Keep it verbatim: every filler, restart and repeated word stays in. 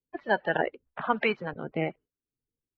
ページだったら半ページなので、